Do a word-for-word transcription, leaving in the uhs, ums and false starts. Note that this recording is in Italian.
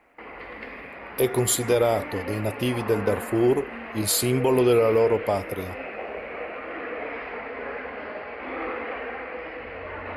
È considerato dai nativi del Darfur il simbolo della loro patria.